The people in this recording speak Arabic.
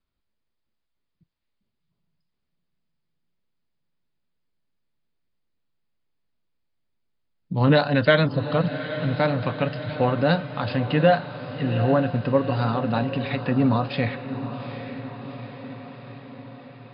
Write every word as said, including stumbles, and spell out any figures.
ما هو أنا أنا فعلًا فكّرت أنا فعلًا فكّرت في الحوار ده، عشان كده اللي هو أنا كنت برضه هاعرض عليكِ الحتّة دي، ما أعرفش هي ح